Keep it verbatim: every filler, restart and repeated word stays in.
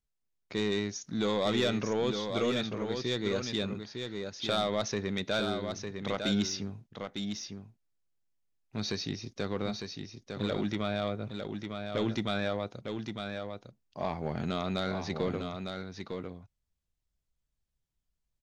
que es, lo habían es, robots, lo drones habían o robots, lo que sea que drones, hacían, que sea, que hacían ya bases de metal, bases de metal rapidísimo, rapidísimo. No sé si, si te acordás, no sé si, si te acordás. En la última de Avatar, en la última de Avatar, la última de Avatar, la última de Avatar. Ah, bueno, anda al ah, psicólogo, bueno, anda al psicólogo.